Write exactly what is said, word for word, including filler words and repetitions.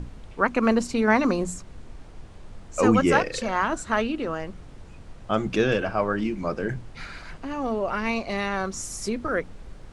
recommend us to your enemies. So oh, what's yeah. up, Chaz? How you doing? I'm good. How are you, Mother? Oh, I am super